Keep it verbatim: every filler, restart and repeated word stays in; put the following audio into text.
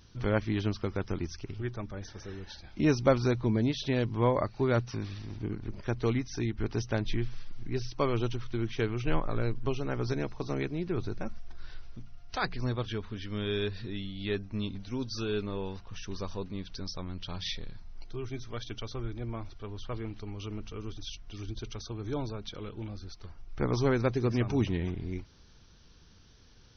parafii rzymskokatolickiej. Witam Państwa serdecznie. Jest bardzo ekumenicznie, bo akurat katolicy i protestanci, jest sporo rzeczy, w których się różnią, ale Boże Narodzenie obchodzą jedni i drudzy, tak? Tak, jak najbardziej obchodzimy jedni i drudzy, no Kościół Zachodni w tym samym czasie. Tu różnic właśnie czasowych nie ma. Z prawosławiem to możemy różnice czasowe wiązać, ale u nas jest to... Prawosławie dwa tygodnie później.